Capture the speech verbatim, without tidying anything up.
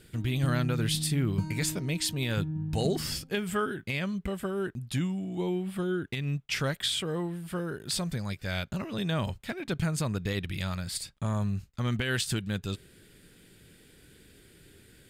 and being around others too. I guess that makes me a both-avert, ambivert, do-overt, intrextrovert, something like that. I don't really know. Kind of depends on the day, to be honest. Um, I'm embarrassed to admit this.